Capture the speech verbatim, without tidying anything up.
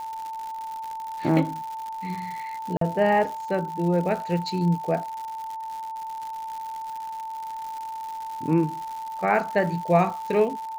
Ah, la terza, due, quattro, cinque. mm, Quarta di quattro,